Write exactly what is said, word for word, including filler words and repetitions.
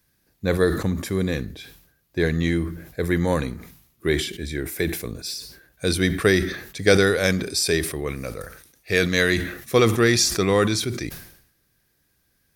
never come to an end. They are new every morning. Great is your faithfulness. As we pray together and say for one another, Hail Mary, full of grace, the Lord is with thee.